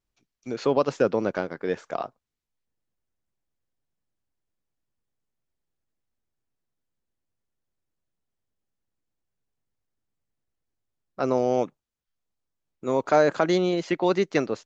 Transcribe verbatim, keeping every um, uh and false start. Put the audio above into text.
で相場としてはどんな感覚ですか？あの、のか仮に思考実験とし